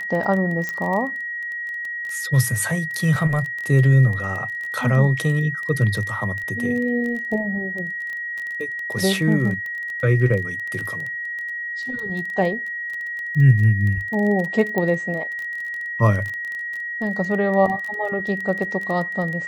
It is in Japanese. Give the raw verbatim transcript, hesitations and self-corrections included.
ってあるんですか？そうですね。最近ハマってるのが、カラオうんケに行くことにちょっとハマってうん。て、ええ、ほうほうほう。結構で、週うんうん。いっかいぐらいは行ってるかも。週にいっかい？うんうんうん。おおー、結構ですね。はい。なんかそれはハマるきっかけとかあったんです